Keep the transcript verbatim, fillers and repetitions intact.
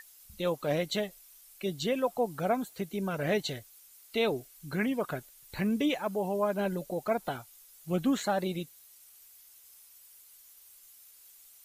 તેઓ કહે છે કે જે લોકો ગરમ સ્થિતિમાં રહે છે તેઓ ઘણી વખત ઠંડી આબોહવાના લોકો કરતાં વધુ સારી રીતે